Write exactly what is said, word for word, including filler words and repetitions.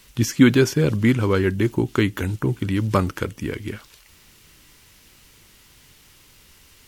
जिसकी वजह से अरबील हवाई अड्डे को कई घंटों के लिए बंद कर दिया गया।